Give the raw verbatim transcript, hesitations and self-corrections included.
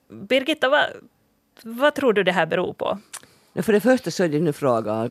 Birgitta, vad, vad tror du det här beror på? För det första så är det nu fråga